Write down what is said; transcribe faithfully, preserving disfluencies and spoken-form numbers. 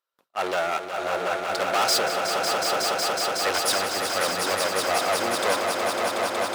Al alla alla contrabbasso, relazione che aveva avuto